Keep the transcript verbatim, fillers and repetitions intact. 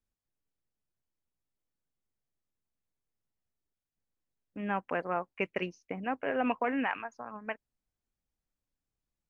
No, pues wow, qué triste, ¿no? Pero a lo mejor en Amazon, un mercado.